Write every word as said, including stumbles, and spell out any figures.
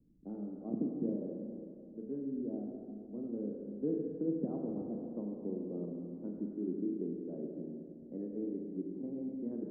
Um, I think the, the very, uh, one of the very first album I had a song called um, Country's Really Big These Days, and, and it ended with cans, you know, the